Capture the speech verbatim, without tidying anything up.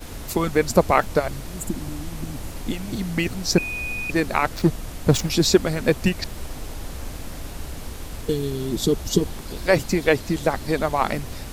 fået en venstre bak, der er inde i midten så den akse. Der synes jeg simpelthen, at Dix øh, så, så rigtig, rigtig langt hen ad vejen